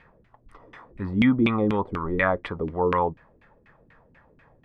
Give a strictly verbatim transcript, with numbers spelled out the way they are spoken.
is you being able to react to the world